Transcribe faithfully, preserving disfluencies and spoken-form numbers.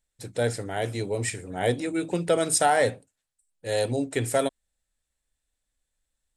بتاعي في ميعادي وبمشي في ميعادي، وبيكون ثماني ساعات. آه، ممكن فعلا.